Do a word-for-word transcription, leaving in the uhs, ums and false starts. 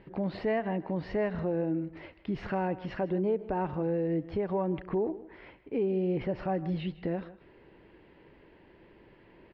Concert, un concert euh, qui sera qui sera donné par euh, Thiero and Co et ça sera à dix-huit heures.